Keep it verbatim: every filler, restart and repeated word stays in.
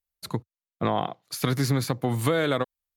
No a stretli sme sa po veľa